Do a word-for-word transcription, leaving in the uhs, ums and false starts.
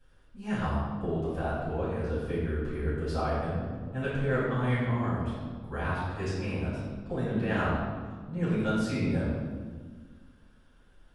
Yeah, old fat boy, as a figure appeared beside him, and a pair of iron arms grasped his hands, pulling him down, nearly unseating him.